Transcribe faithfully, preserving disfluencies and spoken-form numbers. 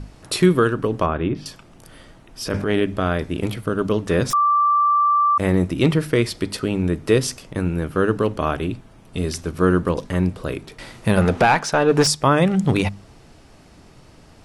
two vertebral bodies separated by the intervertebral disc, and at the interface between the disc and the vertebral body is the vertebral end plate. And on the back side of the spine, we have